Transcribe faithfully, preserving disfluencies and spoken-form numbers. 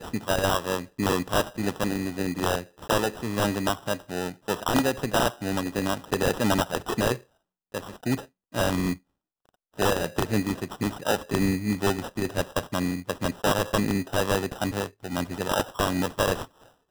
ein paar Jahre mal ein paar Spiele von ihm gesehen, die er vorletzte Saison gemacht hat, wo, wo es Ansätze gab, wo man gesehen hat, okay, der ist immer noch recht schnell, das ist gut. Ähm, der defensiv jetzt nicht auf dem Niveau gespielt hat, was man, was man vorher von ihm teilweise kannte, wo man sich aber auch fragen muss,